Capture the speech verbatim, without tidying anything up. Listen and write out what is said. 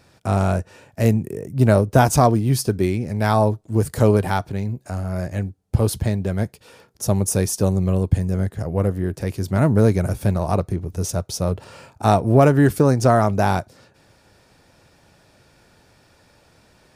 Uh, and, you know, that's how we used to be. And now with COVID happening uh, and post-pandemic, some would say still in the middle of the pandemic, whatever your take is, man, I'm really going to offend a lot of people with this episode. Uh, whatever your feelings are on that.